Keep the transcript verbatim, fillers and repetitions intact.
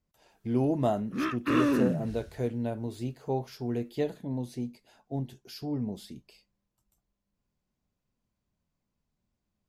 Lohmann studierte an der Kölner Musikhochschule Kirchenmusik und Schulmusik.